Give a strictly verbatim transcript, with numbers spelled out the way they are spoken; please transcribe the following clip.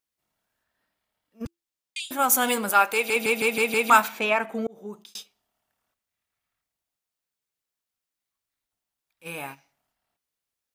Informação mesmo, mas ela teve, teve, teve, teve uma fera com o Hulk. É.